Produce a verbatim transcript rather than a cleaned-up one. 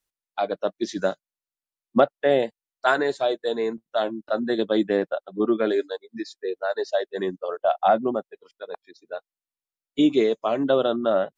ಆಗ ತಪ್ಪಿಸಿದ. ಮತ್ತೆ ತಾನೇ ಸಾಯ್ತೇನೆ ಅಂತ ತಂದೆಗೆ ಬೈದೆ, ಗುರುಗಳನ್ನ ನಿಂದಿಸಿದೆ, ತಾನೇ ಸಾಯ್ತೇನೆ ಅಂತ ಹೊರಟ. ಆಗ್ಲೂ ಮತ್ತೆ ಕೃಷ್ಣ ರಕ್ಷಿಸಿದ. ಹೀಗೆ ಪಾಂಡವರನ್ನ